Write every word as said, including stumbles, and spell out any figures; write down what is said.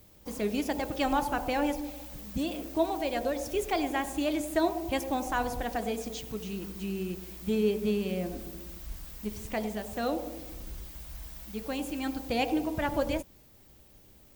de serviço, até porque é o nosso papel, de, como vereadores, fiscalizar se eles são responsáveis para fazer esse tipo de, de, de, de, de fiscalização, de conhecimento técnico para poder